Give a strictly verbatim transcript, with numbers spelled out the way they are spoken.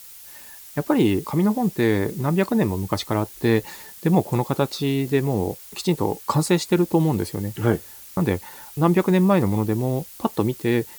やっぱり紙の本って何百年も昔からあって、で、もうこの形でもうきちんと完成してると思うんですよね。はい。なんで、何百年前のものでもパッと見て